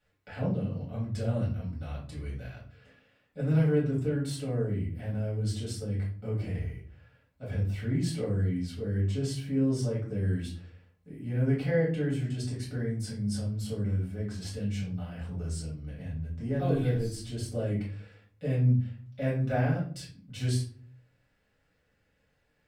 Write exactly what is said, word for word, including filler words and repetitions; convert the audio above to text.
Hell no, I'm done, I'm not doing that. And then I read the third story, and I was just like, "Okay, I've had three stories where it just feels like there's you know, the characters are just experiencing some sort of existential nihilism, and at the end Oh, of it, it's yes. just like" and and that just